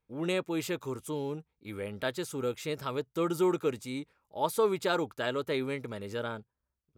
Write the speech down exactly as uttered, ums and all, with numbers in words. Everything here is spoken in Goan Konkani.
उणे पयशे खर्चून इव्हेंटाचे सुरक्षेंत हांवें तडजोड करची असो विचार उक्तायलो त्या इव्हेंट मॅनेजरान.